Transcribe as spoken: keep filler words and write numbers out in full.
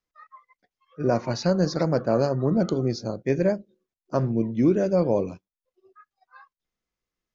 La façana és rematada amb una cornisa de pedra amb motllura de gola.